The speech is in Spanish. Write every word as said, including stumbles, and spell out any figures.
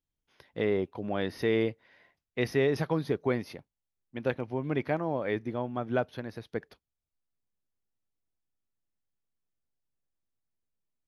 eh, como ese, ese, esa consecuencia. Mientras que el fútbol americano es, digamos, más lapso en ese aspecto.